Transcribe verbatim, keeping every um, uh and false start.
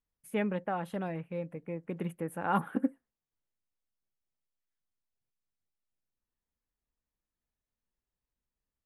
Siempre estaba lleno de gente, qué, qué tristeza.